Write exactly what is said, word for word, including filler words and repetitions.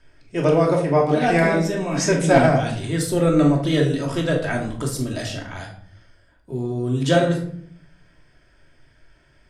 يظل واقف في بعض الأحيان ست ساعات. هي الصورة النمطية اللي أخذت عن قسم الأشعة. والجانب